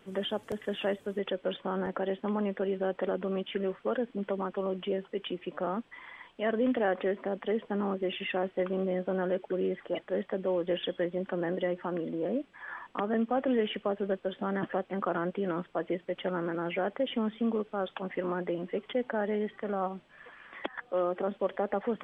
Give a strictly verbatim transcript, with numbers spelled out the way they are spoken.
de șapte sute șaisprezece persoane care sunt monitorizate la domiciliu fără simptomatologie specifică, iar dintre acestea trei sute nouăzeci și șase vin din zonele cu risc, iar trei sute douăzeci reprezintă membri ai familiei. Avem patruzeci și patru de persoane aflate în carantină în spații special amenajate și un singur caz confirmat de infecție care este la uh, transportat, a fost